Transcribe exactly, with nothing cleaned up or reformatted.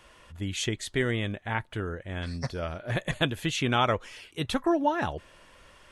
the Shakespearean actor and uh, and aficionado. It took her a while.